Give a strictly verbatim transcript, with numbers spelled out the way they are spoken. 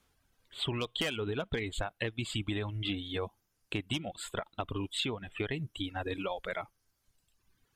Sull'occhiello della presa è visibile un giglio, che dimostra la produzione fiorentina dell'opera.